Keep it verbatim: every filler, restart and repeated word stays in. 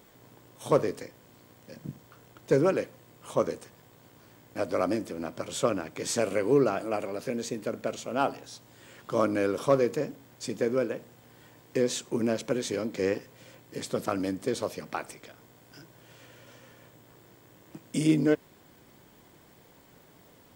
jodete. ¿Te duele? Jódete. Naturalmente, una persona que se regula en las relaciones interpersonales con el jódete, si te duele, es una expresión que es totalmente sociopática. Y no